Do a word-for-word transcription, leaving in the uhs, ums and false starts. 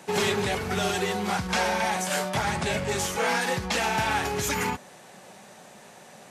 When that blood in my eyes, partner, it's ride or die.